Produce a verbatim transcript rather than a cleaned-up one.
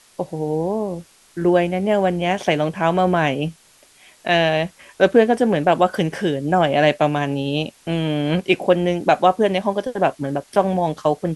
โอ้โหรวยนะเนี่ยวันเนี้ยใส่รองเท้ามาใหม่เออแล้วเพื่อนก็จะเหมือนแบบว่าเขินๆหน่อยอะไรประมาณนี้อืมอีกคนนึงแบบว่าเพื่อนในห้องก็จะแบบเหมือนแบบจ้องมองเขาคน